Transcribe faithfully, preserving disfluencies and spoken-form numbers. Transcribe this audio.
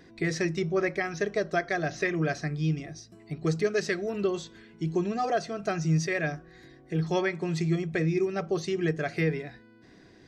que es el tipo de cáncer que ataca a las células sanguíneas. En cuestión de segundos y con una oración tan sincera, el joven consiguió impedir una posible tragedia.